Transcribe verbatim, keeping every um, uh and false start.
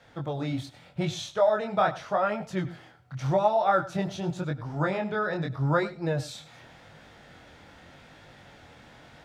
beliefs. He's starting by trying to draw our attention to the grandeur and the greatness